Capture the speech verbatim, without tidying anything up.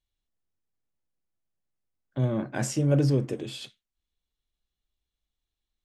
Ah, acima das outras.